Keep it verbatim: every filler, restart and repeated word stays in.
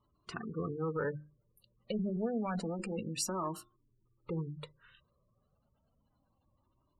time going over. If you really want to look at it yourself, don't.